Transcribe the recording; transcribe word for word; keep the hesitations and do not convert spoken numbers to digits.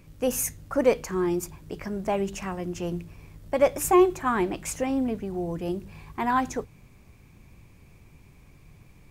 This could at times become very challenging, but at the same time extremely rewarding, and I took